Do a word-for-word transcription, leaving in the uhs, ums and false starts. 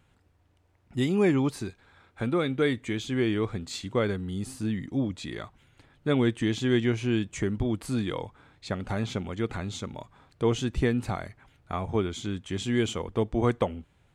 也因为如此，很多人对爵士乐有很奇怪的迷思与误解啊，认为爵士乐就是全部自由，想弹什么就弹什么，都是天才啊，或者是爵士乐手都不会懂